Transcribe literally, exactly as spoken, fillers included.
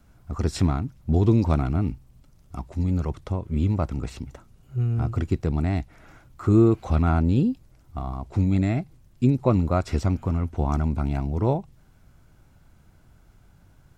그렇지만 모든 권한은 국민으로부터 위임받은 것입니다. 음. 그렇기 때문에 그 권한이 국민의 인권과 재산권을 보호하는 방향으로